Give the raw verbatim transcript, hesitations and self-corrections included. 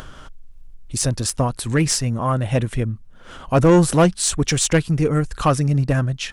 He sent his thoughts racing on ahead of him. Are those lights which are striking the earth causing any damage?